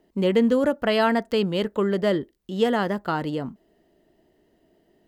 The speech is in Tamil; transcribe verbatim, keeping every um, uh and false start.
நெடுந்தூரப் பிரயாணத்தை மேற்கொள்ளுதல் இயலாத காரியம்.